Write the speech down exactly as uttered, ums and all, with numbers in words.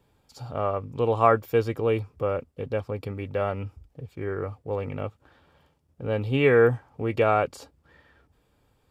It's a little hard physically, but it definitely can be done if you're willing enough. And then here we got